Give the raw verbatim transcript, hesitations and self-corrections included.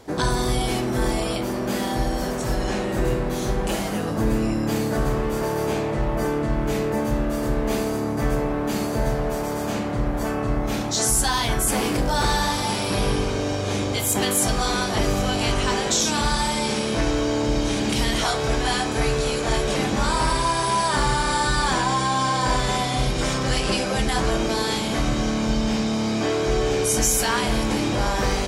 It's been so long, I forget how to try. Can't help remembering you like you're mine, but you were never mine, so silent goodbye.